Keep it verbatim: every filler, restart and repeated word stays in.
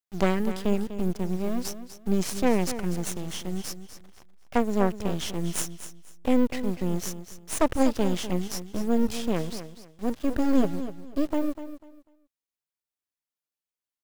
Then came interviews, mysterious conversations, exhortations, entreaties, supplications, even tears. Would you believe it? Even